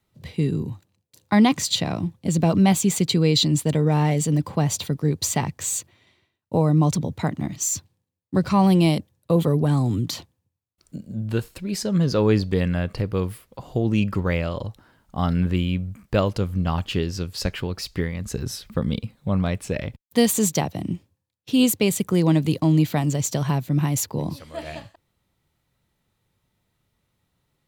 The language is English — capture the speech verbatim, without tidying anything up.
poo. Our next show is about messy situations that arise in the quest for group sex, or multiple partners. We're calling it Overwhelmed. The threesome has always been a type of holy grail on the belt of notches of sexual experiences for me, one might say. This is Devin. He's basically one of the only friends I still have from high school.